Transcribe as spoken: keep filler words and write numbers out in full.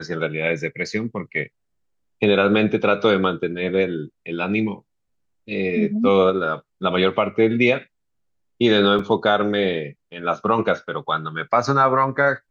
si en realidad es depresión, porque generalmente trato de mantener el, el ánimo eh, Ujú. toda la, la mayor parte del día y de no enfocarme en las broncas, pero cuando me pasa una bronca,